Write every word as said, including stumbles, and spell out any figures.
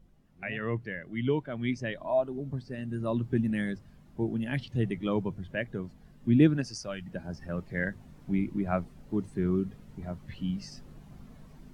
You're up there. We look and we say, oh, the one percent is all the billionaires. But when you actually take the global perspective, we live in a society that has healthcare. We we have good food. We have peace.